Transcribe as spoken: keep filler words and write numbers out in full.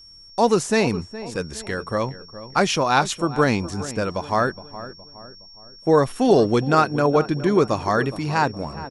All the same, said the Scarecrow, I shall ask for brains instead of a heart. For a fool would not know what to do with a heart if he had one.